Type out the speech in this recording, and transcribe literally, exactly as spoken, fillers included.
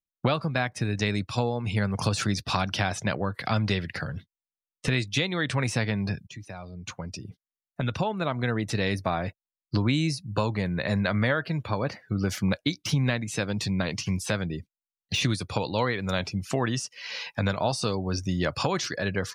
Welcome back to the Daily Poem here on the Close Reads Podcast Network. I'm David Kern. Today's January twenty-second, twenty twenty. And the poem that I'm going to read today is by Louise Bogan, an American poet who lived from eighteen ninety-seven to nineteen seventy. She was a poet laureate in the nineteen forties and then also was the uh, poetry editor for